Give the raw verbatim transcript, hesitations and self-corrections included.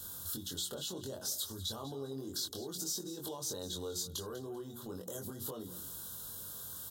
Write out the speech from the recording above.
Features special guests where John Mulaney explores the city of Los Angeles during a week when every funny...